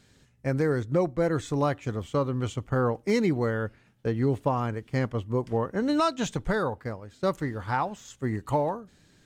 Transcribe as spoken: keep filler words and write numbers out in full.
And there is no better selection of Southern Miss apparel anywhere that you'll find at Campus Bookmart. And not just apparel, Kelly, stuff for your house, for your car.